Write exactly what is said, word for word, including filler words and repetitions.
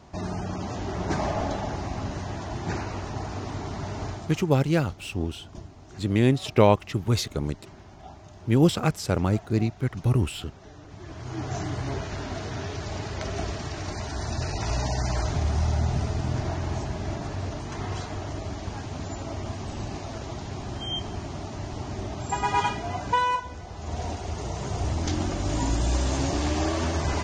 مےٚ چھ واریاہ افسوس ز میٲنۍ سٹاک چھ ؤستھ گٔمٕتۍ۔ مےٚ اوس اتھ سرمایہ کٲری پیٹھ بھروسہٕ۔